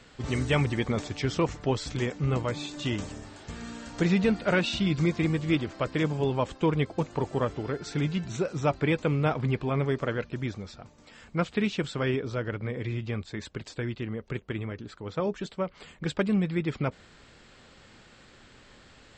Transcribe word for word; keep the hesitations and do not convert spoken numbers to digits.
Будним дням в девятнадцать часов после новостей. Президент России Дмитрий Медведев потребовал во вторник от прокуратуры следить за запретом на внеплановые проверки бизнеса. На встрече в своей загородной резиденции с представителями предпринимательского сообщества господин Медведев напомнил,